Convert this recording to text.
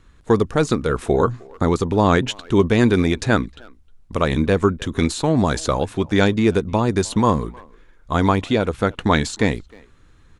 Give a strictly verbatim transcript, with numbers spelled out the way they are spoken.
For the present, therefore, I was obliged to abandon the attempt, but I endeavored to console myself with the idea that by this mode I might yet effect my escape.